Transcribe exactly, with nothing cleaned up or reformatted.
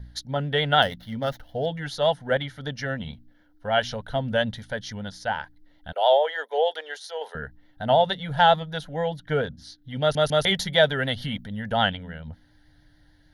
Monday night you must hold yourself ready for the journey, for I shall come then to fetch you in a sack, and all your gold and your silver, and all that you have of this world's goods, you must, must, must lay together in a heap in your dining room.